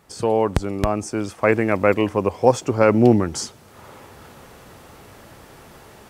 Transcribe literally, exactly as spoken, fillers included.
swords and lances fighting a battle for the horse to have movements.